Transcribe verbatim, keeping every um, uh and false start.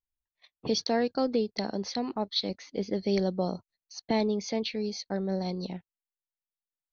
Historical data on some objects is available, spanning centuries or millennia.